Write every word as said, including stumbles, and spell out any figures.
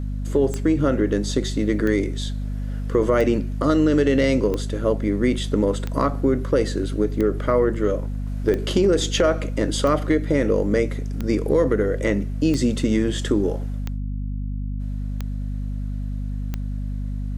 full three hundred sixty degrees, providing unlimited angles to help you reach the most awkward places with your power drill. The keyless chuck and soft grip handle make the Orbiter an easy-to-use tool.